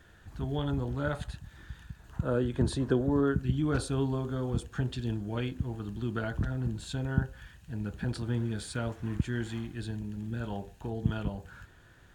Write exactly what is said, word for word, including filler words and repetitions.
The one on the left, uh, you can see the word, the U S O logo was printed in white over the blue background in the center, and the Pennsylvania South New Jersey is in metal, gold metal.